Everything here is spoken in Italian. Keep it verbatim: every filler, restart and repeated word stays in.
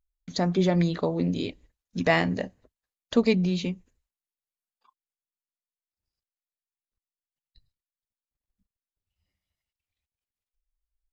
un semplice amico, quindi dipende. Tu che dici?